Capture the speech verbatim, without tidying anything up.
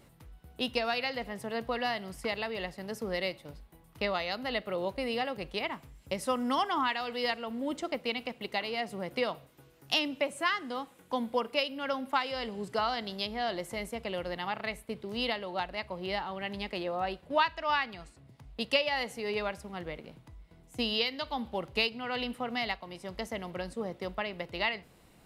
¿Y que va a ir el defensor del pueblo a denunciar la violación de sus derechos? Que vaya donde le provoque y diga lo que quiera. Eso no nos hará olvidar lo mucho que tiene que explicar ella de su gestión. Empezando con por qué ignoró un fallo del juzgado de niñez y adolescencia que le ordenaba restituir al hogar de acogida a una niña que llevaba ahí cuatro años y que ella decidió llevarse a un albergue. Siguiendo con por qué ignoró el informe de la comisión que se nombró en su gestión para investigar el